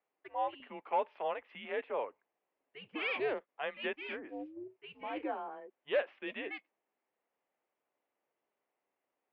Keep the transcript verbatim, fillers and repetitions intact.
molecule called Sonic the Hedgehog. They did? Yeah. I'm they dead did. serious. They did. My God. Yes, they did.